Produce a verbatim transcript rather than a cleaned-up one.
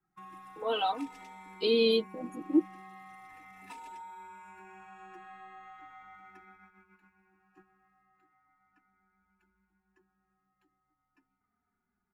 Voilà. Et toi, du coup?